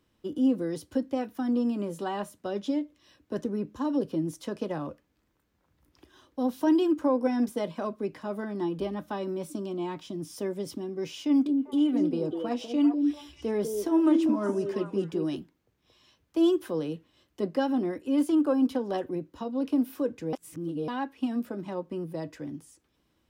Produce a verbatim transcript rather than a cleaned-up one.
Evers put that funding in his last budget, but the Republicans took it out. While funding programs that help recover and identify missing in action service members shouldn't even be a question, there is so much more we could be doing. Thankfully, the governor isn't going to let Republican foot drifts stop him from helping veterans.